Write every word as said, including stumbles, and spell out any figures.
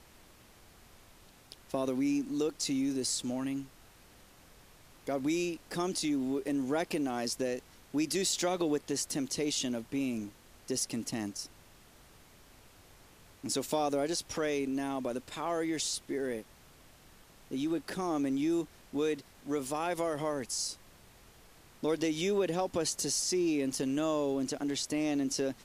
Father, we look to you this morning. God, we come to you and recognize that we do struggle with this temptation of being discontent. And so, Father, I just pray now by the power of your Spirit that you would come and you would revive our hearts. Lord, that you would help us to see and to know and to understand and to